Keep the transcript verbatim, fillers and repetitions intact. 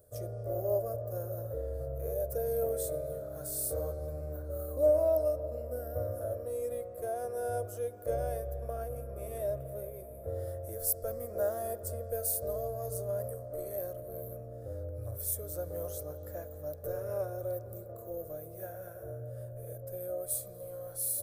Чудово-то этой осенью особенно холодно. Американо обжигает мои нервы, и вспоминая тебя снова звоню первым. Но все замерзло, как вода родниковая этой осенью особенно.